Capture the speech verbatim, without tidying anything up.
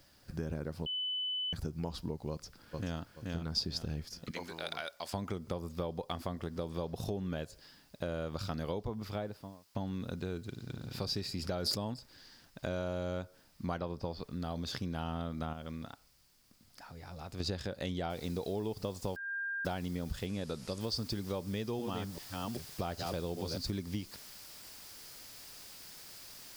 de redder van echt het machtsblok wat, wat, ja, wat ja, de nacisten ja. heeft. Ik denk dat, afhankelijk dat het wel, aanvankelijk dat het wel begon met uh, we gaan Europa bevrijden van, van de, de, de fascistisch Duitsland. Uh, maar dat het al nou misschien na, na een, nou ja, laten we zeggen een jaar in de oorlog, dat het al daar niet meer om ging. Dat, dat was natuurlijk wel het middel, maar het plaatje ja, verderop was natuurlijk wie